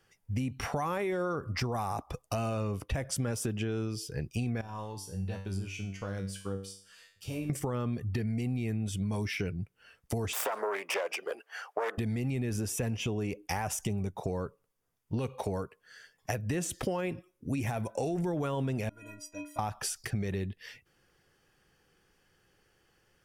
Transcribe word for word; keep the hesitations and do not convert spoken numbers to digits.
The prior drop of text messages and emails and deposition transcripts came from Dominion's motion for summary judgment, where Dominion is essentially asking the court, look, court, at this point, we have overwhelming evidence that Fox committed